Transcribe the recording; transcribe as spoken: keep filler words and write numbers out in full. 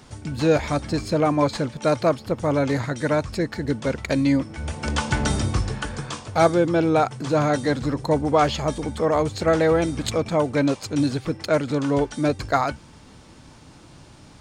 زحت سلام وسلفتات بستفالالي حقرات كجبر كنيو أب ملا زهاجر زركوب باش حط قطر أستراليا وين بتصوتها وجنت نزفت أرزلو متقعد